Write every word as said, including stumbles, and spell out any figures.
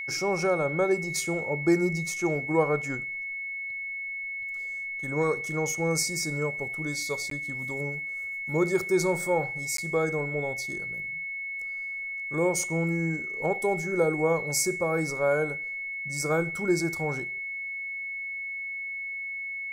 changea la malédiction en bénédiction. Gloire à Dieu. Qu'il en soit ainsi, Seigneur, pour tous les sorciers qui voudront maudire tes enfants, ici-bas et dans le monde entier. Amen. Lorsqu'on eut entendu la loi, on sépara Israël, d'Israël tous les étrangers.